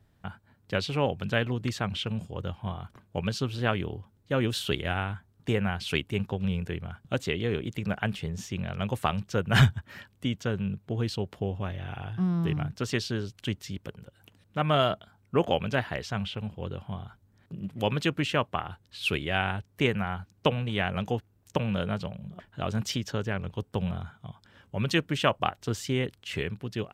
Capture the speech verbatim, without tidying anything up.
啊。假设说我们在陆地上生活的话，我们是不是要有要有水啊、电啊、水电供应，对吗？而且要有一定的安全性啊，能够防震啊，地震不会受破坏啊，嗯、对吗？这些是最基本的。那么如果我们在海上生活的话，我们就必须要把水啊、电啊、动力啊，能够动的那种，好像汽车这样能够动啊，哦，我们就必须要把这些全部就